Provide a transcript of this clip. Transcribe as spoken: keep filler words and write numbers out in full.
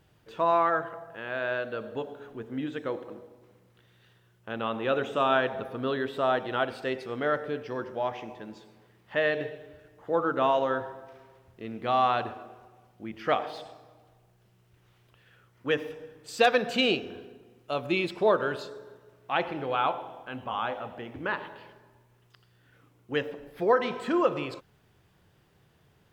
guitar and a book with music open. And on the other side, the familiar side, United States of America, George Washington's head, quarter dollar, in God we trust. With seventeen of these quarters, I can go out and buy a Big Mac. With forty-two of these,